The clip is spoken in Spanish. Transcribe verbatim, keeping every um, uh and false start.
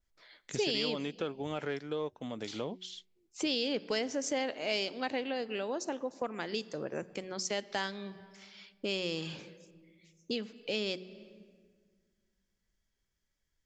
Que sería bonito Sí, algún arreglo como de globos. sí, puedes hacer eh, un arreglo de globos, algo formalito, ¿verdad? Que no sea tan eh, inf- eh,